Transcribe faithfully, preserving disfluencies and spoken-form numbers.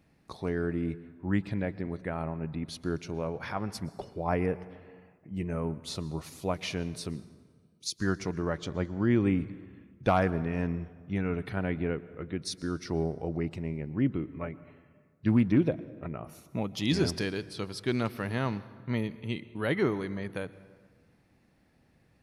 clarity, reconnecting with God on a deep spiritual level, having some quiet, you know, some reflection, some spiritual direction, like really diving in, you know, to kind of get a, a good spiritual awakening and reboot. Like, do we do that enough? Well, Jesus you know? did it, so if it's good enough for him, I mean, he regularly made that